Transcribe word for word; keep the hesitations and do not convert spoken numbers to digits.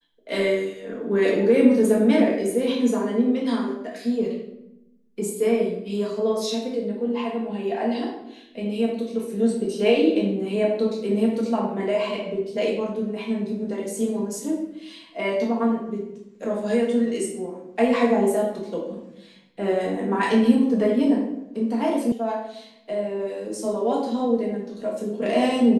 آه و- وجايه متذمره ازاي احنا زعلانين منها على التاخير. ازاي هي خلاص شافت ان كل حاجه مهيئه لها، ان هي بتطلب فلوس بتلاقي، ان هي بتطل... ان هي بتطلع بملاحق بتلاقي، برضو ان احنا نجيب مدرسين ونصرف. آه طبعا بت... رفاهيه طول الاسبوع، اي حاجه عايزاها بتطلبها. آه مع ان هي متدينه، انت عارف ان ف... آه صلواتها ودايما تقرا في القران